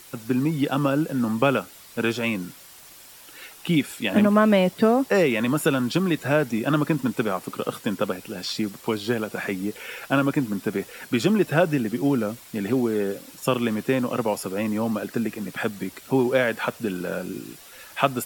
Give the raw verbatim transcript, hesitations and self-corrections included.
بالمية أمل إنه مبلا رجعين. كيف يعني؟ إنه ما ماتوا؟ إيه يعني مثلا جملة هادي أنا ما كنت منتبه على فكرة، أختي انتبهت لهالشي وبتوجه لها تحية، أنا ما كنت منتبه بجملة هادي اللي بيقولها اللي هو صار لي مئتين وأربعة وسبعين يوم ما قلت لك إني بحبك، هو قاعد حد ال حد